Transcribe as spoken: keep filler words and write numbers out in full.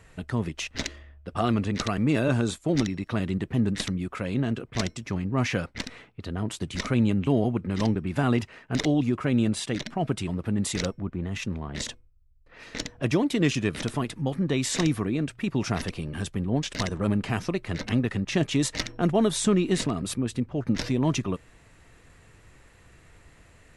Yanukovych. The parliament in Crimea has formally declared independence from Ukraine and applied to join Russia. It announced that Ukrainian law would no longer be valid and all Ukrainian state property on the peninsula would be nationalised. A joint initiative to fight modern-day slavery and people trafficking has been launched by the Roman Catholic and Anglican churches and one of Sunni Islam's most important theological